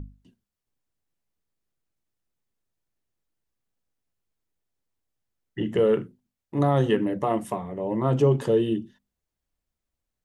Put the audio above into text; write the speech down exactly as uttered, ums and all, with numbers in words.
一个，那也没办法咯，那就可以